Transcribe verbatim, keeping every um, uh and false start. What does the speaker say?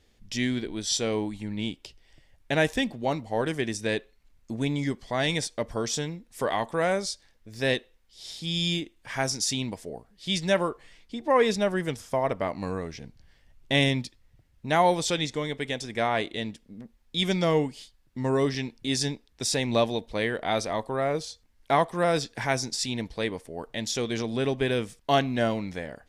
do that was so unique. And I think one part of it is that when you're playing a, a person for Alcaraz that he hasn't seen before, he's never, he probably has never even thought about Marozsan. And now all of a sudden he's going up against a guy, and even though he, Marozsan isn't the same level of player as Alcaraz, Alcaraz hasn't seen him play before, and so there's a little bit of unknown there.